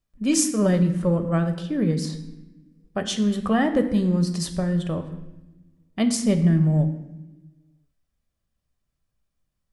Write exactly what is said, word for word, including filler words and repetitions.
This the lady thought rather curious, but she was glad the thing was disposed of, and said no more.